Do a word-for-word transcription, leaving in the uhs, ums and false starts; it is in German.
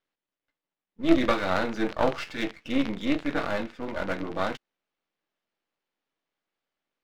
Wir Liberalen sind auch strikt gegen jedwede Einführung einer globalen